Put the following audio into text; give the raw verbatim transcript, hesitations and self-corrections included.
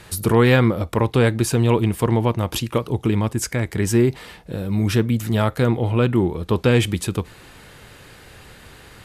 Zdrojem pro to, jak by se mělo informovat například o klimatické krizi, může být v nějakém ohledu totéž, byť se to